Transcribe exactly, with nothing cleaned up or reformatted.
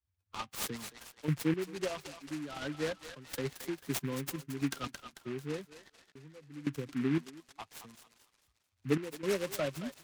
absinken. Und somit wieder auf den Idealwert von sechzig bis neunzig Milligramm Glucose für hundert Milliliter Blut absinken. Wenn wir jetzt längere Zeit nicht